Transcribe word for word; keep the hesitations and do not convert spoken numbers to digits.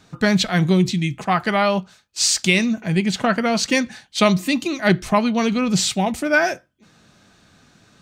bench, I'm going to need crocodile skin. I think it's crocodile skin. So I'm thinking I probably want to go to the swamp for that.